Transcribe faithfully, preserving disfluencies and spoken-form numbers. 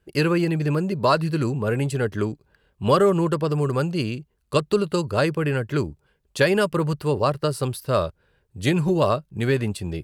ఇరవై ఎనిమిది మంది బాధితులు మరణించినట్లు, మరో నూట పదమూడు మంది కత్తులతో గాయపడినట్లు చైనా ప్రభుత్వ వార్తా సంస్థజిన్హువా నివేదించింది.